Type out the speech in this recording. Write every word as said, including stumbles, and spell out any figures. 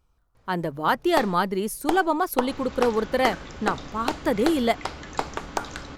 அந்த வாத்தியார் மாதிரி சுலபமா சொல்லிக் கொடுக்கிற ஒருத்தரை நான் பார்த்ததே இல்ல.